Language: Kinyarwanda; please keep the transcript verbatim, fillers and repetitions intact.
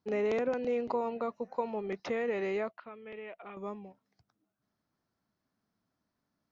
cyane rero ni ngombwa kuko mu miterere ya kamere abamo